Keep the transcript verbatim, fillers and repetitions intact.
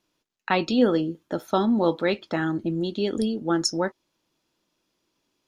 Ideally, the foam will break down immediately once work.